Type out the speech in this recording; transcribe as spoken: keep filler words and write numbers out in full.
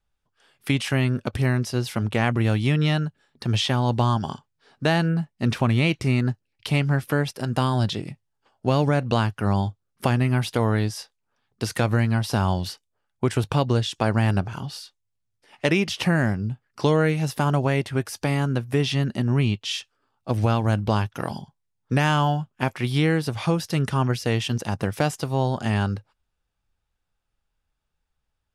featuring appearances from Gabrielle Union to Michelle Obama. Then, in twenty eighteen, came her first anthology, Well-Read Black Girl, Finding Our Stories, Discovering Ourselves, which was published by Random House. At each turn, Glory has found a way to expand the vision and reach of Well-Read Black Girl. Now, after years of hosting conversations at their festival and